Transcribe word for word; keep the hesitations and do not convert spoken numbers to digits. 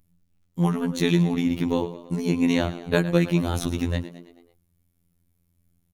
മുഴുവൻ ചെളി മൂടിയിരിക്കുമ്പോ നീ എങ്ങനെയാ ഡർട്ട് ബൈക്കിംഗ് ആസ്വദിക്കുന്നേ?